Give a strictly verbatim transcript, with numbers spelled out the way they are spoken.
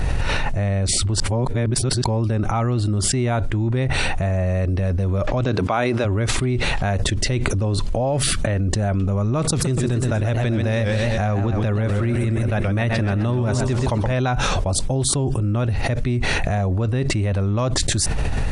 Uh, this is called an Arrows Nosia Dube, and uh, they were ordered by the referee uh, to take those off. And um, there were lots of incidents that happened there uh, with the referee in that match. And I know uh, Steve Komphela was also not happy uh, with it. He had a lot to say.